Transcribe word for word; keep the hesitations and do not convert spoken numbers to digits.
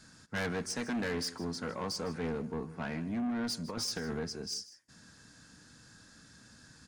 Private secondary schools are also available via numerous bus services.